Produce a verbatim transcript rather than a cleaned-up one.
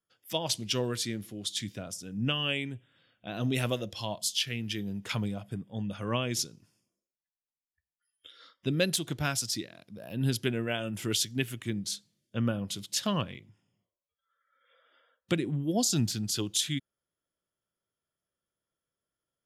vast majority enforced two thousand nine, and we have other parts changing and coming up in, on the horizon. The Mental Capacity Act, then, has been around for a significant amount of time. But it wasn't until two